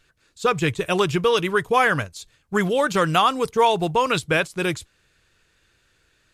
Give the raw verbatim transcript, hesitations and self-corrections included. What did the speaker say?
Subject to eligibility requirements. Rewards are non-withdrawable bonus bets that expire